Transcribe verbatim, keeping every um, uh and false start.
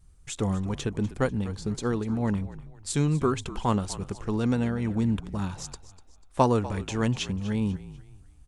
storm, which had been threatening since early morning, soon burst upon us with a preliminary wind blast, followed by drenching rain.